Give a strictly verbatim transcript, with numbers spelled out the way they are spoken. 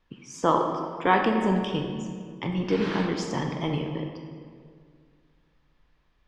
He saw dragons and kings, and he didn't understand any of it.